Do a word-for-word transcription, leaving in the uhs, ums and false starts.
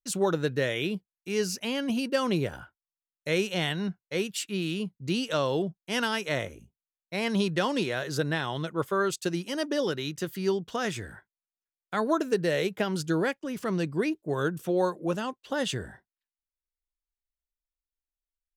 Today's word of the day is anhedonia. A N H E D O N I A. Anhedonia is a noun that refers to the inability to feel pleasure. Our word of the day comes directly from the Greek word for without pleasure.